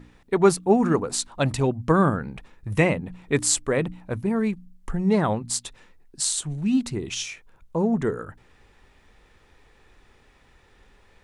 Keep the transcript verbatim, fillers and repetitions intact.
It was odorless until burned. Then it spread a very pronounced, sweetish odor.